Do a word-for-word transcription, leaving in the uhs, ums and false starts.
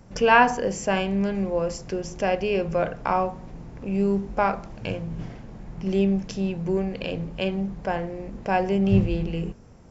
class assignment was to study about Au Yue Pak and Lim Kim Boon and N Palanivelu